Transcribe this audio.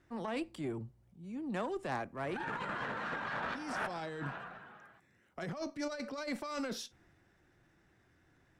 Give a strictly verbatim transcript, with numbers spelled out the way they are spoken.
like you. You know that, right? He's fired. I hope you like life on a...